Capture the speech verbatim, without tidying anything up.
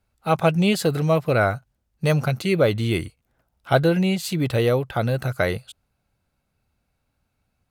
आफादनि सोद्रोमाफोरा नेमखान्थि बायदियै हादोरनि सिबिथायाव थानो थाखाय